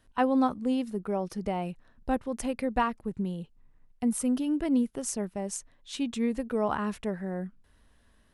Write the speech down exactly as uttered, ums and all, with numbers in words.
I will not leave the girl today, but will take her back with me." And sinking beneath the surface, she drew the girl after her.